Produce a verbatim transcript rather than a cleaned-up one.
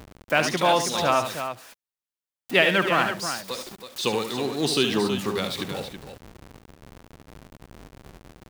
Basketball's, basketball's tough. tough. Yeah, yeah, in their yeah, primes. primes. So, so we'll, we'll say Jordan for basketball.